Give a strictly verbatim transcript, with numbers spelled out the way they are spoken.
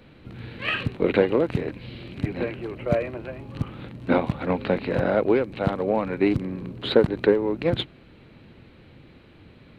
We'll take a look at it. You think you'll try anything? No, I don't think. Uh, we haven't found a one that even said that they were against